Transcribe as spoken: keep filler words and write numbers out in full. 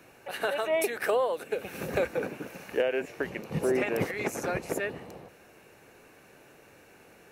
I'm too cold. Yeah, it is freaking freezing. It's ten degrees, is that what you said?